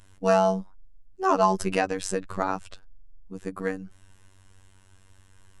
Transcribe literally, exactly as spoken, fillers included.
"Well, not altogether," said Kraft, with a grin.